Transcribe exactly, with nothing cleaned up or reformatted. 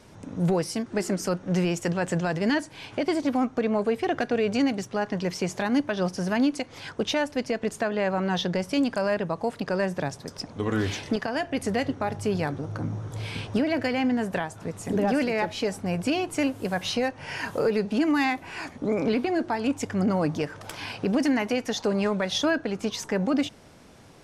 восемь восемьсот двести двадцать два двенадцать. Это телефон прямого эфира, который единый, бесплатный для всей страны. Пожалуйста, звоните, участвуйте. Я представляю вам наших гостей. Николай Рыбаков. Николай, здравствуйте. Добрый вечер. Николай, председатель партии «Яблоко». Юлия Галямина, здравствуйте. Здравствуйте. Юлия – общественный деятель и вообще любимая, любимый политик многих. И будем надеяться, что у нее большое политическое будущее.